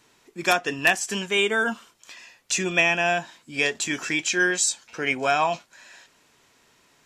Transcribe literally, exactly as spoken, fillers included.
We got the Nest Invader. Two mana, you get two creatures, pretty well.